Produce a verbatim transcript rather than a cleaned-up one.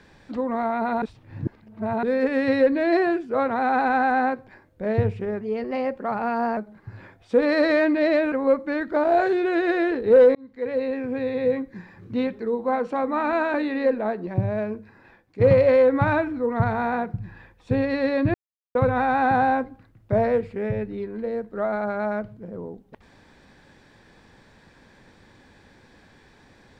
Punas, sinisonat, peseville prat, sinilupicare increasing, di truva samai l'anyel, que m'has donat, sinisonat, peseville prat.